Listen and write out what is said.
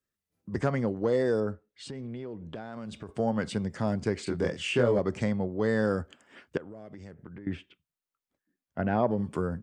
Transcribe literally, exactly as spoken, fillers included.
becoming aware, seeing Neil Diamond's performance in the context of that show, I became aware that Robbie had produced an album for